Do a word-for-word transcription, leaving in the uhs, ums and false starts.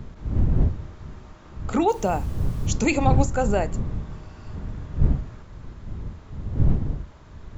Круто! Что я могу сказать?